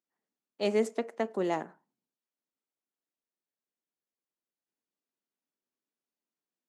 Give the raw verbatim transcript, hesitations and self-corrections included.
Es espectacular.